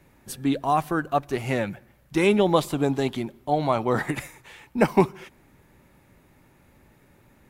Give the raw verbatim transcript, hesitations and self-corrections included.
be offered up to him. Daniel must have been thinking, oh my word, no.